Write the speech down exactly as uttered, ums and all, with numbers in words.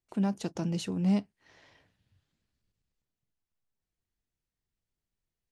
くなっちゃったんでしょうね。